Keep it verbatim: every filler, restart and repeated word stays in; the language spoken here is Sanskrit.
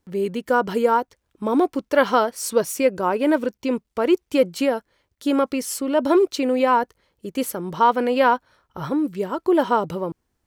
वेदिकाभयात् मम पुत्रः स्वस्य गायनवृत्तिं परित्यज्य किमपि सुलभं चिनुयात् इति सम्भावनया अहं व्याकुलः अभवम्।